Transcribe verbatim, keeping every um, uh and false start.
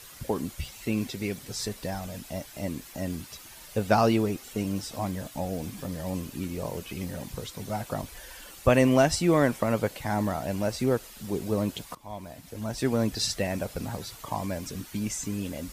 important thing to be able to sit down and, and, and, and evaluate things on your own, from your own ideology and your own personal background. But unless you are in front of a camera, unless you are w willing to comment, unless you're willing to stand up in the House of Commons and be seen and